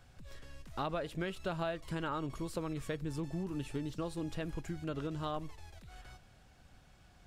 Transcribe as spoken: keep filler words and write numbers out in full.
Aber ich möchte halt, keine Ahnung, Klostermann gefällt mir so gut und ich will nicht noch so einen Tempotypen da drin haben.